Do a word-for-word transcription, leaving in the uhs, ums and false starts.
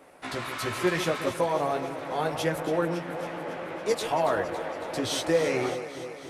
To, to finish up the thought on, on Jeff Gordon, it's hard to stay